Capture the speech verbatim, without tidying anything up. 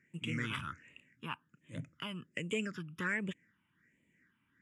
Mega. Ja. ja. En ik denk dat het daar